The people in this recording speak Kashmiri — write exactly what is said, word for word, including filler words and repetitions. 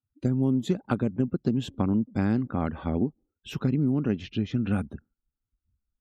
تٔمۍ ووٚن زِ اگر نہٕ بہٕ تٔمِس پنُن پین کارڈ ہاوٕ سُہ کرِ میون رجسٹریشن رد۔